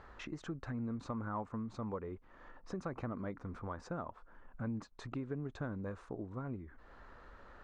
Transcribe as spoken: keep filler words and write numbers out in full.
She is to obtain them somehow from somebody, since I cannot make them for myself, and to give in return their full value.